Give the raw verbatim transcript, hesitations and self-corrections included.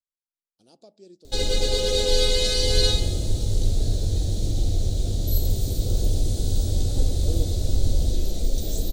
A na papieri to...